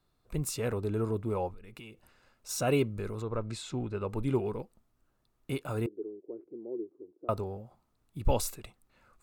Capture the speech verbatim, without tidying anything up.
pensiero delle loro due opere, che sarebbero sopravvissute dopo di loro e avrebbero in qualche modo influenzato i posteri.